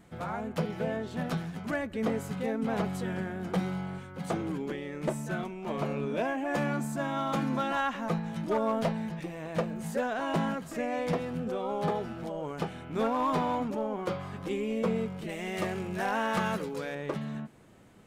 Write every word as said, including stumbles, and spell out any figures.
Violent conversion, breaking this again my turn to win some or learn some, but I won't hesitate no more, no more. It cannot wait.